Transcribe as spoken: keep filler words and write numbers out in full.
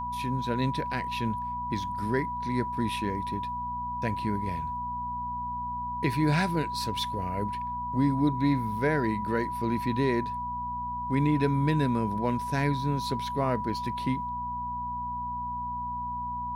questions and interaction is greatly appreciated. Thank you again. If you haven't subscribed, we would be very grateful if you did. We need a minimum of one thousand subscribers to keep